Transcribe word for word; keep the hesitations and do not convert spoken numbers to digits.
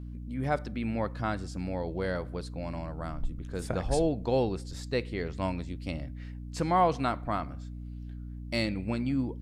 you have to be more conscious and more aware of what's going on around you, because Facts. The whole goal is to stick here as long as you can. Tomorrow's not promised. And when you